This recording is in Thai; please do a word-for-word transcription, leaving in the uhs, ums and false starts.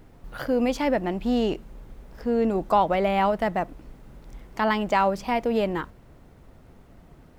คือไม่ใช่แบบนั้นพี่คือหนูกรอกไว้แล้วแต่แบบกำลังจะเอาแช่ตู้เย็นอะ